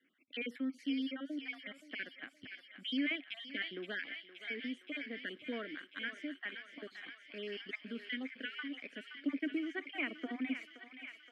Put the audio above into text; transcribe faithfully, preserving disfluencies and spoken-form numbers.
Es un C E O de una startup, vive en tal lugar, se viste de tal forma, hace tal cosa, eh, la industria nos trabaja, tú te empiezas a crear toda una historia